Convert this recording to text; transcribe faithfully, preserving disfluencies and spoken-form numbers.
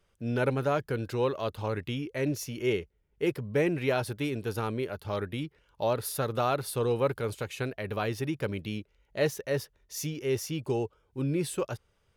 Narmada control authority N C اے ایک بین ریاستی انتظامی اتھارٹی اور Sardar Sarovar construction advisory committee S S C اے سی کو انیس سو ۔